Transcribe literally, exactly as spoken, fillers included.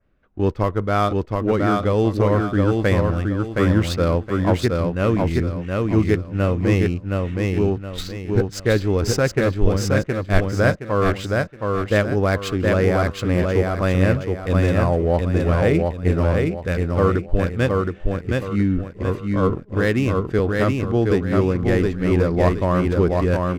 We'll talk about we'll talk what about your goals are for your family, for your family, for yourself, for yourself. Know you, know you. You'll get to know me, know me. We'll, we'll schedule a second appointment. Second appointment. After that first, that first, that will actually lay out a financial plan, and then I'll walk away. And on that third appointment, third appointment, if you if you are ready and feel comfortable, then you'll engage me to lock arms with you